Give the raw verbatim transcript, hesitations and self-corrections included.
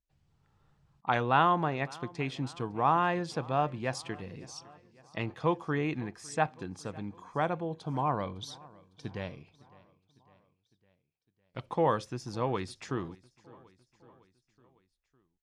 I allow my expectations to rise above yesterday's and co-create an acceptance of incredible tomorrows today. Of course, this is always true.